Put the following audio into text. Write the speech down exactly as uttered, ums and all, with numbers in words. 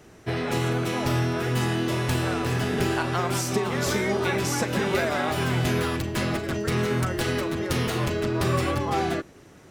I'm still too insecure.